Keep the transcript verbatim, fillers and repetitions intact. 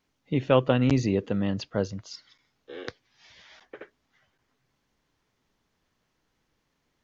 He felt uneasy at the man's presence.